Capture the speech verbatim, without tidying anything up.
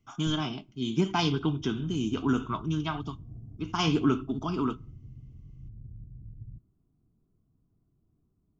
như thế này ấy, thì viết tay với công chứng thì hiệu lực nó cũng như nhau thôi. Viết tay hiệu lực cũng có hiệu lực.